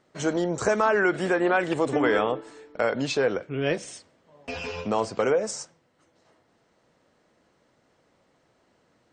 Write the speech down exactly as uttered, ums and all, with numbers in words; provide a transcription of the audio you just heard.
Je mime très mal le petit animal qu'il faut trouver. Hein. Euh, Michel. Le S. Non, c'est pas le S.